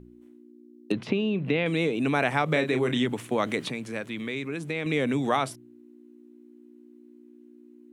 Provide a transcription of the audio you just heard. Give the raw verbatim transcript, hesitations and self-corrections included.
the team damn near, no matter how bad they were the year before, I get changes have to be made, but it's damn near a new roster.